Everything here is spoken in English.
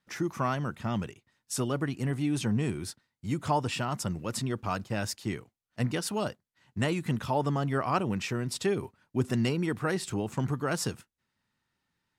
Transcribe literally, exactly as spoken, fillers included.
True crime or comedy, celebrity interviews or news, you call the shots on what's in your podcast queue. And guess what? Now you can call them on your auto insurance too with the Name Your Price tool from Progressive.